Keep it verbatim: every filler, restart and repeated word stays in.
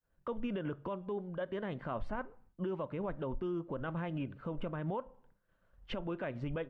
Công ty Điện lực Kon Tum đã tiến hành khảo sát đưa vào kế hoạch đầu tư của năm hai nghìn không trăm hai mươi mốt. Trong bối cảnh dịch bệnh